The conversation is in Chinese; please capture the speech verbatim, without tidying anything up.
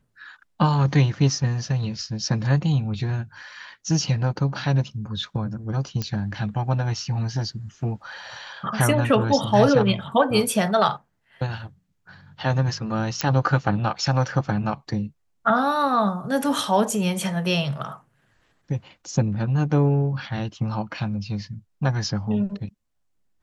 哦，对，《飞驰人生》也是沈腾的电影，我觉得之前的都拍的挺不错的，我都挺喜欢看，包括那个《西红柿首富》，啊，还有那个西红柿首富《神探夏洛好久年好几年克》，前的了。对啊，还有那个什么《夏洛克烦恼》，《夏洛特烦恼》，对啊，那都好几年前的电影了。对，沈腾的都还挺好看的，其实那个时候，嗯，对。